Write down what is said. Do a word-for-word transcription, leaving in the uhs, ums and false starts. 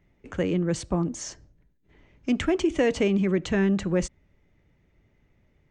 in response. In twenty thirteen, he returned to West